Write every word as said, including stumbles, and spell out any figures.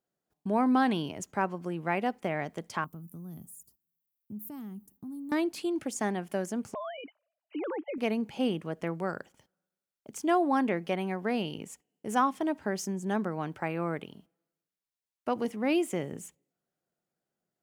More money is probably right up there at the top of the list. In fact, only nineteen percent of those employed feel like they're getting paid what they're worth. It's no wonder getting a raise is often a person's number one priority. But with raises,